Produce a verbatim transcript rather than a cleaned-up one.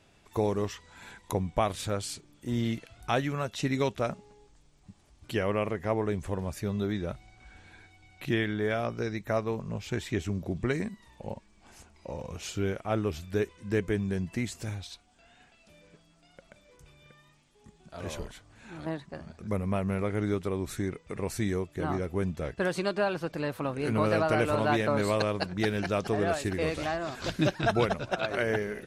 coros, comparsas, y hay una chirigota, que ahora recabo la información debida, que le ha dedicado, no sé si es un cuplé, o, o se, a los de, dependentistas. Eso es. Bueno, más me lo ha querido traducir Rocío, que no. habida cuenta. Pero si no te da los teléfonos bien, no me da el teléfono bien, me va a dar bien el dato claro, de la chirigota. Es que, claro. Bueno, eh,